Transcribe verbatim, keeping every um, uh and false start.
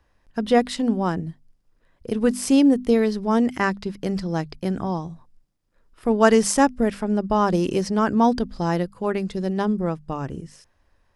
Objection one. It would seem that there is one active intellect in all. For what is separate from the body is not multiplied according to the number of bodies.